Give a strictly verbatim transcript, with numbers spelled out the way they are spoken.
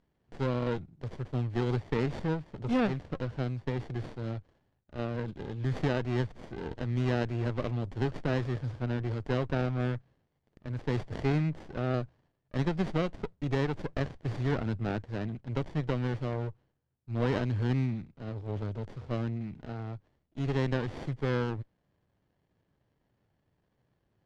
Voor dat soort van wilde feestjes. Dat ja. is een feestje, dus uh, uh, Lucia die heeft, uh, en Mia die hebben allemaal drugs bij zich en ze gaan naar die hotelkamer en het feest begint. Uh, en ik heb dus wel het idee dat ze echt plezier aan het maken zijn. En, en dat vind ik dan weer zo mooi aan hun uh, rollen. Dat ze gewoon, uh, iedereen daar is super